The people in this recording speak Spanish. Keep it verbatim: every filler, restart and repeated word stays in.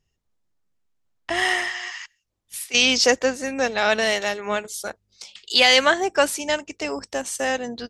Sí, ya está siendo la hora del almuerzo. Y además de cocinar, ¿qué te gusta hacer en tu